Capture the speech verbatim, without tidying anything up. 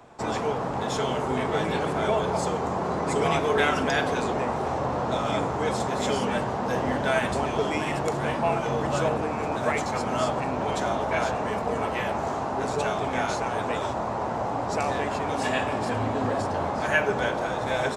It's showing who you identify with. So, so when you go down to baptism, uh, it's, it's showing that, that you're dying to the old man, right? That you're coming up, a child of God, and being born again as a child of God. Salvation. I have to baptize. Yeah.